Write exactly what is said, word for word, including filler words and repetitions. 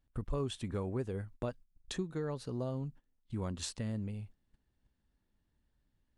proposed to go with her, but two girls alone, you understand me.